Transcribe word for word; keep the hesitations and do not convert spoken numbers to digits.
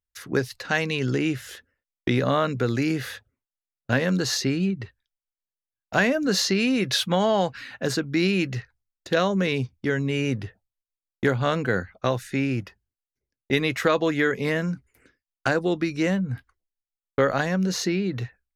with tiny leaf beyond belief. I am the seed. I am the seed, small as a bead. Tell me your need. Your hunger I'll feed. Any trouble you're in, I will begin. For I am the seed.